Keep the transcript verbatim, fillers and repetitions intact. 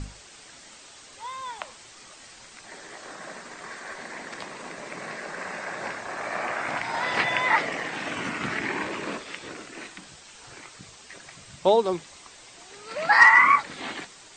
Hold them.